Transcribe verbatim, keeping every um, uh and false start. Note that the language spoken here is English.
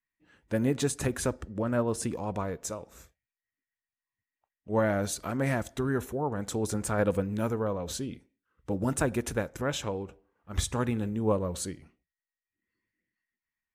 then it just takes up one L L C all by itself. Whereas I may have three or four rentals inside of another L L C. But once I get to that threshold, I'm starting a new L L C.